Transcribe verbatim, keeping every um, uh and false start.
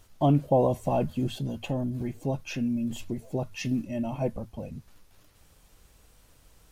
Unqualified use of the term reflection means reflection in a hyperplane.